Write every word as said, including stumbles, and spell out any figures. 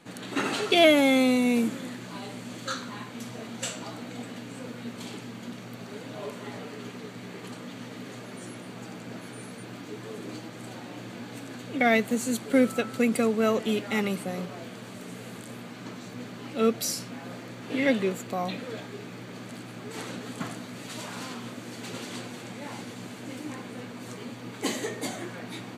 Yay! Alright, this is proof that Plinko will eat anything. Oops. You're a goofball.